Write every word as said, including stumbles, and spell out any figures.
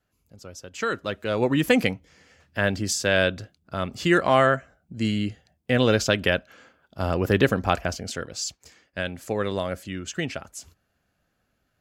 And so I said, sure, like, uh, what were you thinking? And he said, um, here are the analytics I get uh, with a different podcasting service, and forwarded along a few screenshots.